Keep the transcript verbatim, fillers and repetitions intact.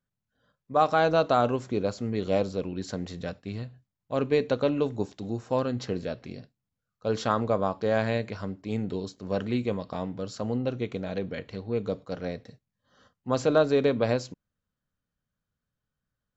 باقاعدہ تعارف کی رسم بھی غیر ضروری سمجھی جاتی ہے اور بے تکلف گفتگو فوراً چھڑ جاتی ہے۔ کل شام کا واقعہ ہے کہ ہم تین دوست ورلی کے مقام پر سمندر کے کنارے بیٹھے ہوئے گپ کر رہے تھے۔ مسئلہ زیر بحث